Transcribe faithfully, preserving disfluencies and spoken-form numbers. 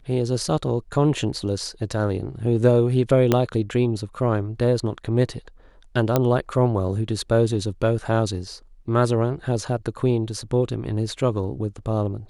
He is a subtle, conscienceless Italian, who, though he very likely dreams of crime, dares not commit it, and unlike Cromwell, who disposes of both houses, Mazarin has had the Queen to support him in his struggle with the Parliament.